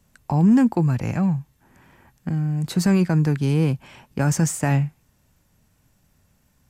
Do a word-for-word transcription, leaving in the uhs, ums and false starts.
없는 꼬마래요. 음, 조성희 감독이 여섯 살